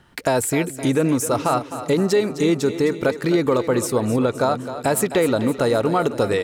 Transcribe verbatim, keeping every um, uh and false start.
Acid ಇದನ್ನು ಸಹ enzyme A ಜೊತೆ ಪ್ರಕ್ರಿಯೆಗೊಳಪಡಿಸುವ ಮೂಲಕ ಅಸಿಟೈಲ್ ಅನ್ನು ತಯಾರು ಮಾಡುತ್ತದೆ.